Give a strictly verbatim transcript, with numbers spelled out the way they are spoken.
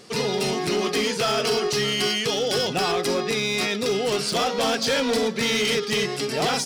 Ljudi zaručio, na godinu svadba će mu biti.